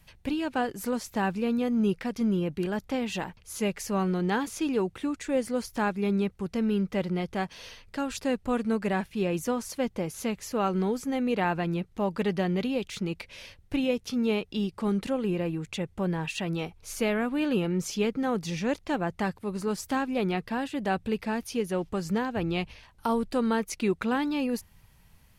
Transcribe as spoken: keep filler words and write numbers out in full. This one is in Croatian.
Prijava zlostavljanja nikad nije bila teža. Seksualno nasilje uključuje zlostavljanje putem interneta, kao što je pornografija iz osvete, seksualno uznemiravanje, pogrdan rječnik, prijetnje i kontrolirajuće ponašanje. Sarah Williams, jedna od žrtava takvog zlostavljanja, kaže da aplikacije za upoznavanje automatski uklanjaju